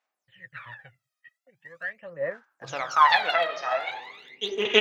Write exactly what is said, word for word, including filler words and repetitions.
Kiểu tán không điểm. Sao làm sai hết rồi hay bị sợ.